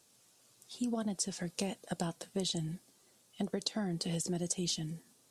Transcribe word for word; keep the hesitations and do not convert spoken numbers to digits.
He wanted to forget about the vision and return to his meditation.